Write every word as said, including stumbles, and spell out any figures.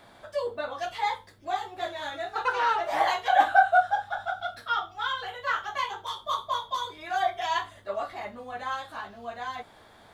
จูบแบบว่ากระแทกแว่นกันไงเนี่ยกระแทกกระแทกกันขำมากเลยนะกระแทกกันปอกปอกปอกปอกอย่างนี้เลยแกแต่ว่าแขนนัวได้ขานัวได้